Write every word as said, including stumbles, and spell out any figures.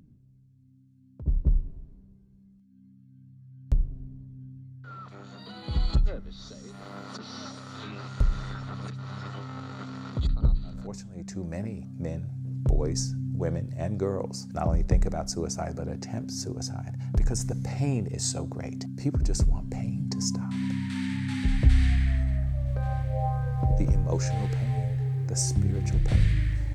Unfortunately, too many men, boys, women, and girls not only think about suicide, but attempt suicide because the pain is so great. People just want pain to stop. The emotional pain, the spiritual pain,